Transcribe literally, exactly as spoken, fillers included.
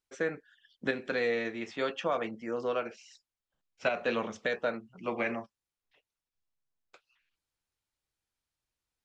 ofrecen de entre dieciocho a veintidós dólares. O sea, te lo respetan, lo bueno.